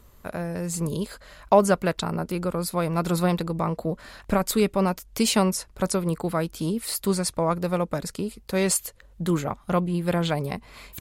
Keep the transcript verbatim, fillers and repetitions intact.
z nich od zaplecza nad jego rozwojem, nad rozwojem tego banku pracuje ponad tysiąc pracowników I T w stu zespołach deweloperskich. To jest dużo, robi wrażenie.